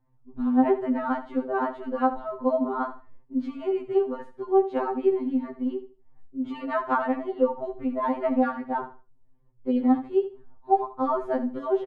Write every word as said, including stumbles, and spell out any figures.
ભારતના જુદા જુદા ભાગોમાં જે રીતે વસ્તુઓ ચાલી રહી હતી, જેના કારણે લોકો પીડાઈ રહ્યા હતા, તેનાથી હું અસંતોષ